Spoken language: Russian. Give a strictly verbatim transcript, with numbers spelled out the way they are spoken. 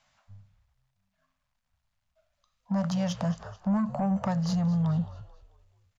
надежда мой ком под земной